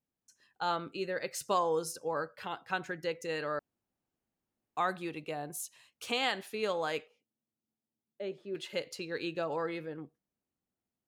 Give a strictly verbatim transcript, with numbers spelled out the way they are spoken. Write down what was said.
um, either exposed or con- contradicted or argued against can feel like a huge hit to your ego or even